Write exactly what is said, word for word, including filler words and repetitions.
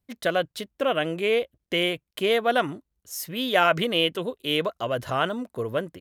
चलच्चित्ररङ्गे ते केवलं स्वीयाभिनेतुः एव अवधानं कुर्वन्ति।